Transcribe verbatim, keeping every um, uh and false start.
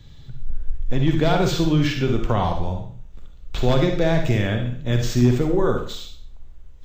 and you've got a solution to the problem, plug it back in and see if it works.